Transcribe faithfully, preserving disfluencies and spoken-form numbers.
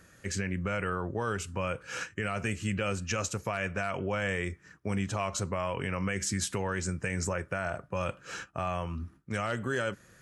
makes it any better or worse. But, you know, I think he does justify it that way when he talks about, you know, makes these stories and things like that. But, um, you know, I agree. I